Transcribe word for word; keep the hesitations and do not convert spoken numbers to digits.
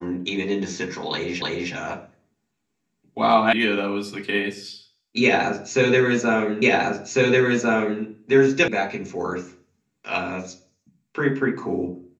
even into Central Asia. Wow, I knew that was the case. Yeah, so there was um yeah, so there was um there's back and forth. Uh, it's pretty pretty cool.